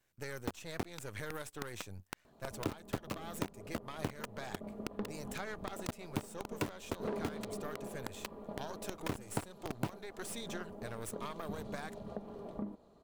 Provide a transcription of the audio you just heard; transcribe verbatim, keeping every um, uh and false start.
They are the champions of hair restoration. That's why I turned to Bosley to get my hair back. The entire Bosley team was so professional and kind from start to finish. All it took was a simple one-day procedure, and I was on my way back